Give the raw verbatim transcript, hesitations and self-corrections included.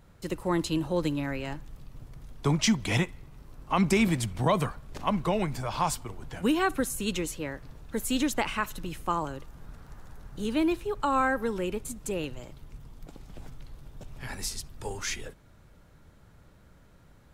to the quarantine holding area. Don't you get it? I'm David's brother. I'm going to the hospital with them. We have procedures here. Procedures that have to be followed. Even if you are related to David. Ah, this is bullshit.